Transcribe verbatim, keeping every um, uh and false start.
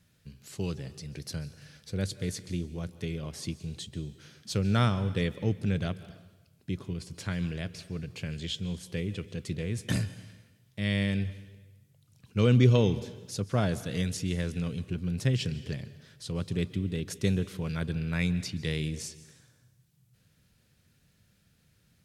for that in return. So that's basically what they are seeking to do. So now they've opened it up because the time lapse for the transitional stage of thirty days. And lo and behold, surprise, the A N C has no implementation plan. So what do they do? They extend it for another ninety days